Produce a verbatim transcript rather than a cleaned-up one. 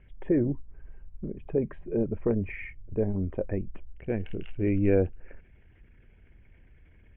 two, which takes uh, the French down to eight. Okay, so it's the uh,